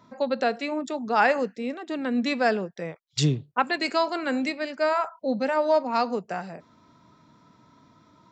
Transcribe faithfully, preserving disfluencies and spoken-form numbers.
आपको बताती हूँ, जो गाय होती है ना, जो नंदी बैल होते हैं, जी। आपने देखा होगा नंदी बैल का उभरा हुआ भाग होता है।